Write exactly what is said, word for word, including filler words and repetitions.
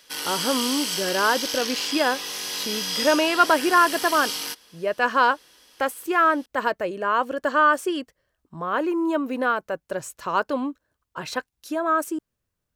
अहं गराज् प्रविश्य शीघ्रमेव बहिरागतवान्, यतः तस्य अन्तः तैलावृतः आसीत्, मालिन्यं विना तत्र स्थातुम् अशक्यम् आसीत्।